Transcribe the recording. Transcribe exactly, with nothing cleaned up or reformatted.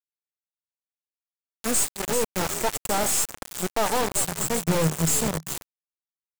Inspiré par Farkas, les paroles sont très belles et simples.